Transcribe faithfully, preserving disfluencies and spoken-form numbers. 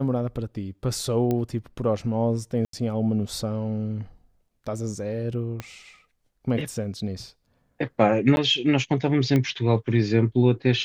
namorada para ti? Passou, tipo, por osmose? Tens, assim, alguma noção? Estás a zeros? Como é que te sentes nisso? Epá, nós, nós contávamos em Portugal, por exemplo, até